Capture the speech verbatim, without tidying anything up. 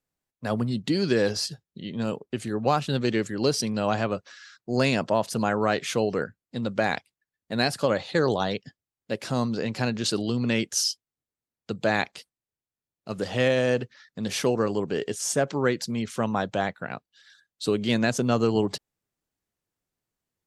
Now, when you do this, you know, if you're watching the video, if you're listening, though, I have a lamp off to my right shoulder in the back, and that's called a hair light that comes and kind of just illuminates the back of the head and the shoulder a little bit. It separates me from my background. So again, that's another little tip.